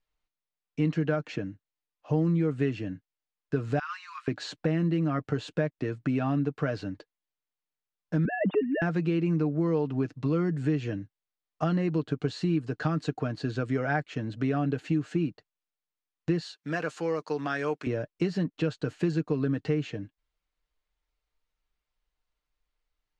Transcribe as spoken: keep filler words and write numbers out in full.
Introduction. Hone your vision. The value of expanding our perspective beyond the present. Imagine navigating the world with blurred vision, unable to perceive the consequences of your actions beyond a few feet. This metaphorical myopia isn't just a physical limitation.